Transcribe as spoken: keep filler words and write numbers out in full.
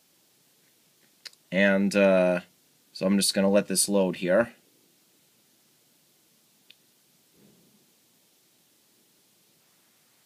And uh, so I'm just going to let this load here.